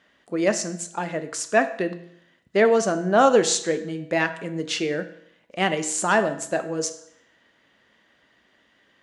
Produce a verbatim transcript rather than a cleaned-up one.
Quiescence I had expected, there was another straightening back in the chair, and a silence that was